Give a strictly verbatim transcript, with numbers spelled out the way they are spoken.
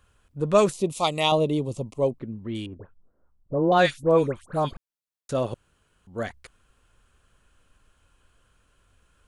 The boasted finality was a broken reed. The lifeboat of complex wreck.